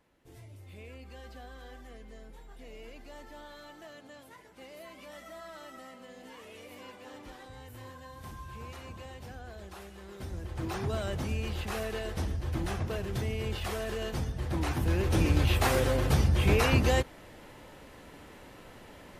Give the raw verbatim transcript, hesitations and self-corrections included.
हे गजानन हे गजानन हे गजानन हे गजानन हे गजानन तू आदिश्वर तू परमेश्वर तूच ईश्वर हे